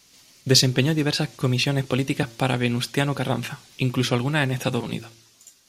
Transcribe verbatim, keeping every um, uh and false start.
Desempeñó diversas comisiones políticas para Venustiano Carranza, incluso algunas en Estados Unidos.